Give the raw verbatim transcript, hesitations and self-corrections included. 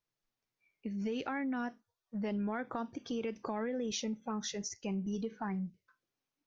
If they are not, then more complicated correlation functions can be defined.